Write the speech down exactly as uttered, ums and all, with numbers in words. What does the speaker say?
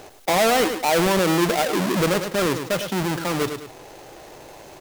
All right, I want to move, uh, the next part is questions and conversations.